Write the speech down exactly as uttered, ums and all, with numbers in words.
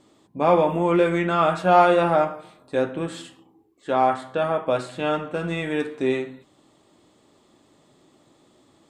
भवमूलविनाशाय चतुष्षष्टः पश्यन्त निवृत्ते।